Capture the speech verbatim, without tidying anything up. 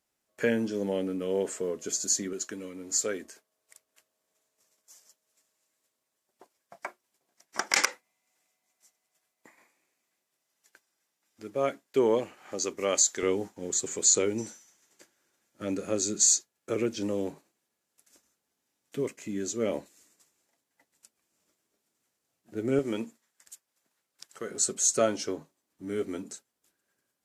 pendulum on and off, or just to see what's going on inside. The back door has a brass grille, also for sound, and it has its original door key as well. The movement, quite a substantial movement,